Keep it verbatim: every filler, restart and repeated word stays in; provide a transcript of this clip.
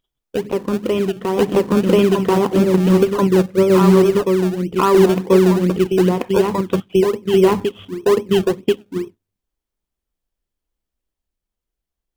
Está contraindicada, está contraindicada en pacientes con bloqueo del nódulo auriculoventricular o con tos por digoxina.